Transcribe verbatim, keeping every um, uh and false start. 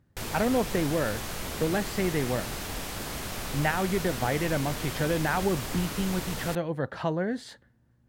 I don't know if they were, but let's say they were. Now you're divided amongst each other. Now we're beefing with each other over colors.